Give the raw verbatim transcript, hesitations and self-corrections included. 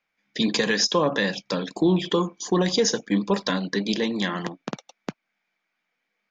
Finché restò aperta al culto, fu la chiesa più importante di Legnano.